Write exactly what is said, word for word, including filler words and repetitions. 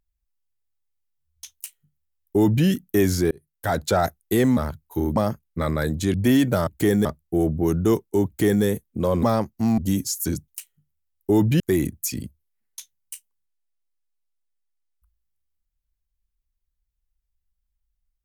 Obi eze kacha ịma Kogoma na Naịjirịa dị na Okene obodo Okene nọ na Mmangi Steeti, Obi Steeti.